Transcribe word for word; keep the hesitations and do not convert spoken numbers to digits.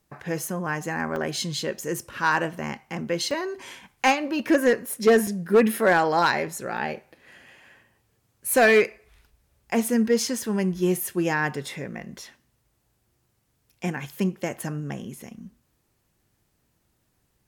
personal lives and our relationships as part of that ambition, and because it's just good for our lives, right? So as ambitious women, yes, we are determined. And I think that's amazing.